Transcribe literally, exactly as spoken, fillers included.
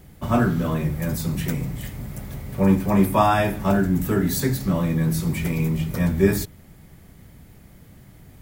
one hundred million and some change. twenty twenty-five, one hundred thirty-six million and some change, and this